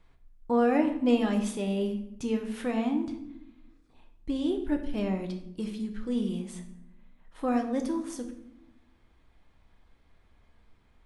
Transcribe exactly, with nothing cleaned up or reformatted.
Or may I say, dear friend, be prepared, if you please, for a little surprise.